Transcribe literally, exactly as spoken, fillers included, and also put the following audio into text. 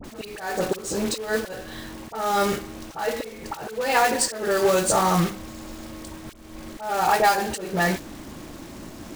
you guys are listening to her, but um, I picked, the way I discovered her was um, uh, I got into like mag.